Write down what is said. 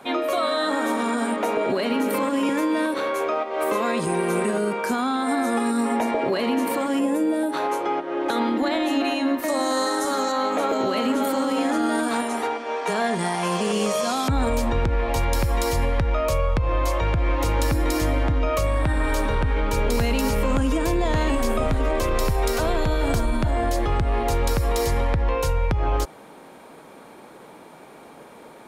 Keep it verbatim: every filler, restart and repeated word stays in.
Waiting for your love, for you to come. Waiting for your love, I'm waiting for. Waiting for your love, the light is on. Waiting for your love, oh.